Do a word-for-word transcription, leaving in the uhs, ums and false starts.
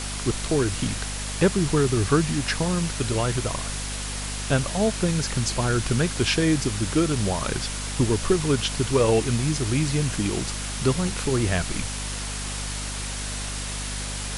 with torrid heat. Everywhere their verdure charmed the delighted eye. And all things conspired to make the shades of the good and wise, who were privileged to dwell in these Elysian fields, delightfully happy.